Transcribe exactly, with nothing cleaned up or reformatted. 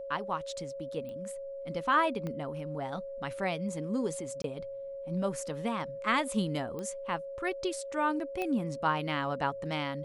I watched his beginnings, and if I didn't know him well, my friends and Lewis's did, and most of them, as he knows, have pretty strong opinions by now about the man.